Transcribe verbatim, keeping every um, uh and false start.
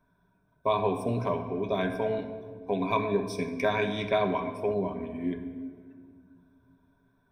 八號風球好大風，紅磡玉成街依家橫風橫雨。